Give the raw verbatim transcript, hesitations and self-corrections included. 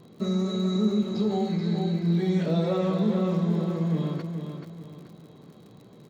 أنتم